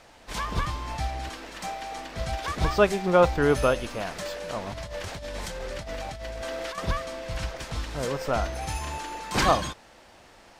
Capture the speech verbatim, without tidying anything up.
Looks like you can go through, but you can't. Oh well. Wait, what's that? Oh.